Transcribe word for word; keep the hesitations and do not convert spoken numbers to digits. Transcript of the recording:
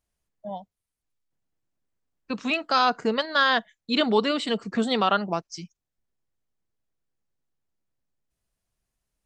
어. 그 부인과 그 맨날 이름 못 외우시는 그 교수님 말하는 거 맞지?